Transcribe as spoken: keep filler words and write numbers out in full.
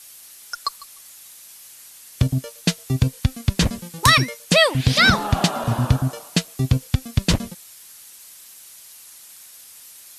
One, two, go!